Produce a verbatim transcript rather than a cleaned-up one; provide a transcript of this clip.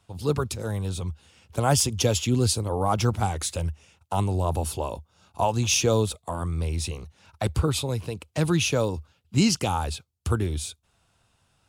of libertarianism, then I suggest you listen to Roger Paxton on The Lava Flow. All these shows are amazing. I personally think every show these guys produce